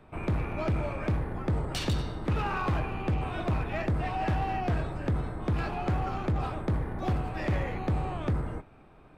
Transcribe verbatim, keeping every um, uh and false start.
One more ring, one more ring. Come on! Come on, hit, hit, hit, hit, hit. That's what I'm talking about. Full speed!